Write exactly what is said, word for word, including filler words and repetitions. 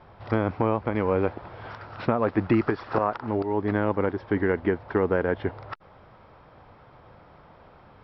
Uh, well, anyways, it's not like the deepest thought in the world, you know, but I just figured I'd give throw that at you.